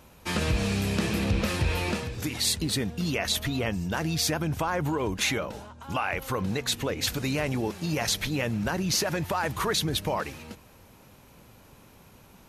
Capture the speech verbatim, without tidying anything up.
This is an E S P N ninety-seven point five Roadshow, live from Nick's Place for the annual E S P N ninety-seven point five Christmas party.